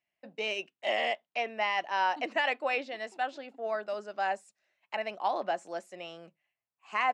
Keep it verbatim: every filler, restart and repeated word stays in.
big uh, in that uh, in that equation, especially for those of us, and I think all of us listening, have